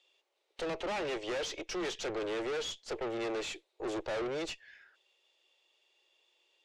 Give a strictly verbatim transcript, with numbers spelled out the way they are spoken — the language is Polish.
to naturalnie wiesz i czujesz, czego nie wiesz, co powinieneś uzupełnić.